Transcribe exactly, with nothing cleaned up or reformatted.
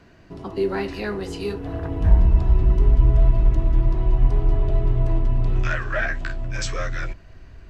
I'll be right here with you. Iraq, that's where I got